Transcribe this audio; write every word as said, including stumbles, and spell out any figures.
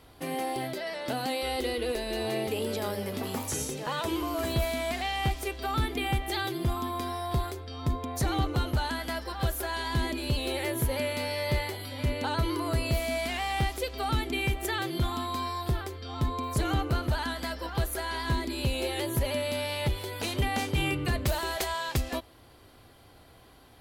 Danger on the beats.